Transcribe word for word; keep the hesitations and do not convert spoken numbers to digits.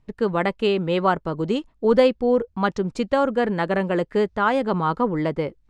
இதற்கு வடக்கே மேவார் பகுதி, உதய்பூர் மற்றும் சித்தௌர்கர் நகரங்களுக்கு தாயகமாக உள்ளது.